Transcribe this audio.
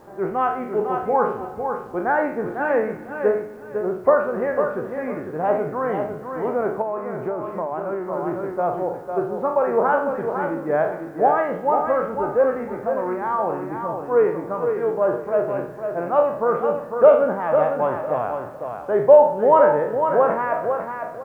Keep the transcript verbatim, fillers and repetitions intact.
There's not equal proportions. But now you can see that this person here that's succeeded, that has a dream, we're going to call you Joe Schmo. I know you're going to be successful. This is somebody who hasn't succeeded yet. Why is one person's identity become a reality, become free, become a field vice president, and another person doesn't have that lifestyle? They both wanted it. What happened?